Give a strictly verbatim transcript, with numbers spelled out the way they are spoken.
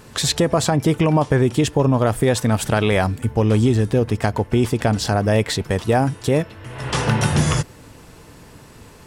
ξεσκέπασαν κύκλωμα παιδικής πορνογραφίας στην Αυστραλία. Υπολογίζεται ότι κακοποιήθηκαν σαράντα έξι παιδιά και